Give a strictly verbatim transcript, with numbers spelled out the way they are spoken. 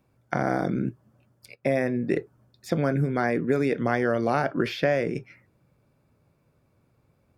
um, and someone whom I really admire a lot, Riche,